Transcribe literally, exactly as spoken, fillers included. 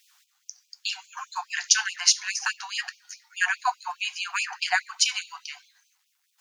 Inguruko pertsonen esplotatuek gerokoko bideoek erakutsi digute.